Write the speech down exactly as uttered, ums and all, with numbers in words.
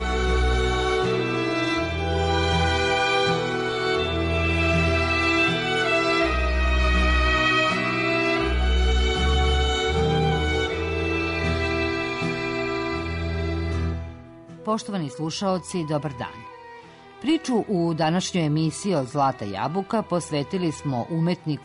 Poštovani slušaoci, dobar dan. Priču u današnjoj emisiji od Zlata jabuka posvetili smo umetniku